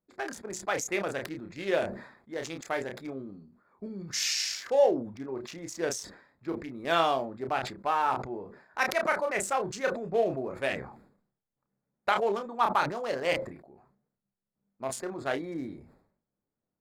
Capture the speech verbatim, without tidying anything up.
pega os principais temas aqui do dia e a gente faz aqui um, um show de notícias, de opinião, de bate-papo. Aqui é pra começar o dia com bom humor, velho. Tá rolando um apagão elétrico. Nós temos aí